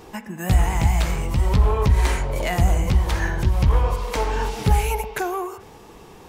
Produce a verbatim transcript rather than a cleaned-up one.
Like that, yeah.